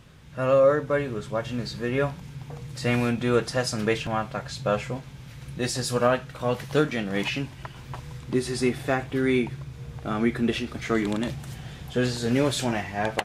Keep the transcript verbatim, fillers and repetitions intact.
Hello everybody who's watching this video. Today I'm going to do a test on Bastion Laptop Special. This is what I like to call the third generation. This is a factory um, reconditioned control unit. So this is the newest one I have.